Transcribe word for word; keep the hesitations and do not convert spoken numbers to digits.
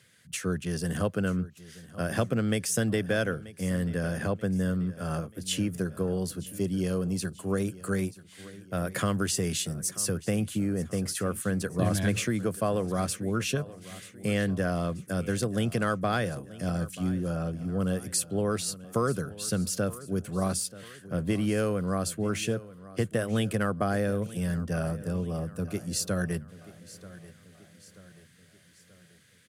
churches and helping them, uh, helping them make Sunday better and uh, helping them uh, achieve their goals with video. And these are great, great uh, conversations. So thank you, and thanks to our friends at Ross. Make sure you go follow Ross Worship, and uh, uh, there's a link in our bio uh, if you uh, you want to explore further some stuff with Ross uh, Video and Ross Worship. Hit that link in our bio, and uh, they'll uh, they'll get you started.